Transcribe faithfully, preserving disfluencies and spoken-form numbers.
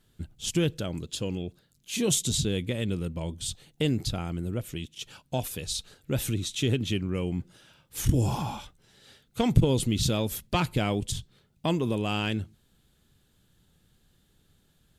straight down the tunnel, just to say get into the bogs in time in the referee's office, referee's changing room. Whoa. Compose myself, back out, onto the line.